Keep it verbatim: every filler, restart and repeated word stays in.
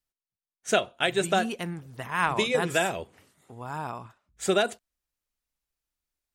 So I just thee thought... Thee and thou. Thee that's, and thou. Wow. So that's